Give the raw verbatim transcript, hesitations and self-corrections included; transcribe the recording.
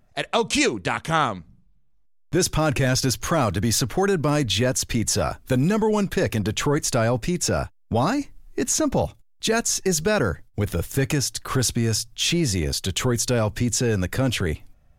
at L Q dot com. This podcast is proud to be supported by Jets Pizza, the number one pick in Detroit-style pizza. Why? It's simple. Jets is better. With the thickest, crispiest, cheesiest Detroit-style pizza in the country.